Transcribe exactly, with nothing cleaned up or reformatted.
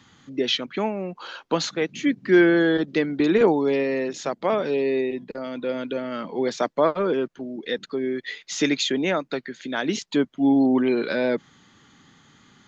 des Champions, penserais-tu que Dembélé aurait sa part, euh, dans, dans, dans, aurait sa part euh, pour être sélectionné en tant que finaliste pour, euh,